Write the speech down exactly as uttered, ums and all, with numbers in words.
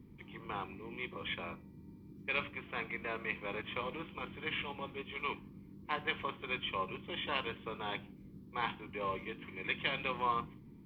که ممنوع می باشد. ترافیک سنگین در محور چهارروز مسیر شمال به جنوب حد فاصله چهارروز و شهرستانک محدوده های تونل کندوان